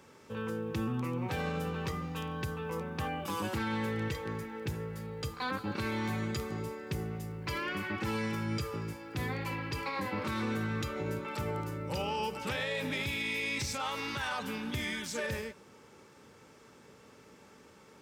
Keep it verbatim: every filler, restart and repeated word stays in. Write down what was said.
Oh, play me some mountain music.